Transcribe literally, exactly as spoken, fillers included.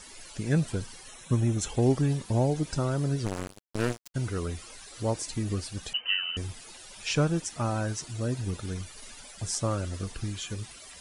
The infant, whom he was holding all the time in his arms very tenderly, whilst he was vituperating, shut its eyes languidly, a sign of repletion.